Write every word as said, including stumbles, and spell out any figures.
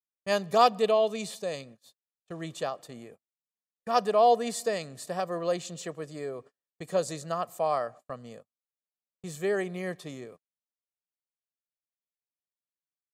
Man, God did all these things to reach out to you. God did all these things to have a relationship with you because He's not far from you. He's very near to you.